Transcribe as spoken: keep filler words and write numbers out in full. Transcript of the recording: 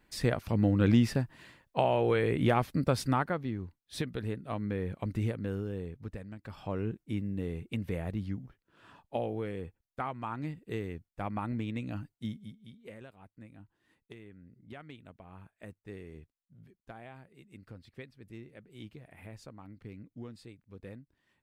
her fra Mona Lisa. Og øh, i aften, der snakker vi jo simpelthen om, øh, om det her med, øh, hvordan man kan holde en, øh, en værdig jul. Og øh, der er mange, øh, der er mange meninger i, i, i alle retninger. Øh, jeg mener bare, at øh, der er en, en konsekvens ved det, at ikke at have så mange penge, uanset hvordan.